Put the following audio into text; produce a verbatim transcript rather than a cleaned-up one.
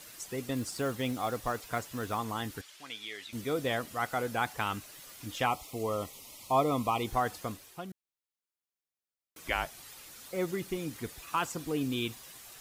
They've been serving auto parts customers online for twenty years. You can go there, rock auto dot com, and shop for auto and body parts from hundreds. Got everything you could possibly need